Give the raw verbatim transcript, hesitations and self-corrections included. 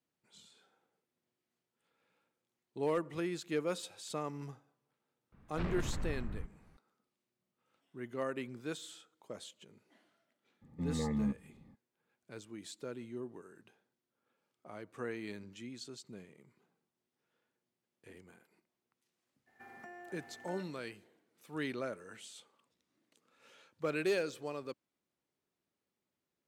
Lord, please give us some understanding regarding this question this day as we study your word. I pray in Jesus' name. Amen. It's only three letters, but it is one of the